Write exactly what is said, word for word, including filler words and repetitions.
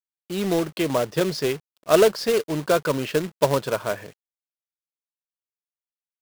ई mode के माध्यम से अलग से उनका कमीशन पहुंच रहा है।